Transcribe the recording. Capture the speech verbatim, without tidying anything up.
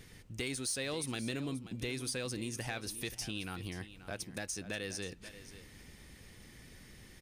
Days with sales, my minimum days with sales it needs to have is fifteen on here. That's that's it. That is it.